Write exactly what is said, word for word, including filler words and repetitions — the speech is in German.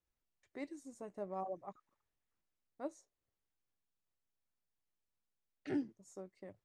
Spätestens seit der Wahl am achten. Was? Das ist okay.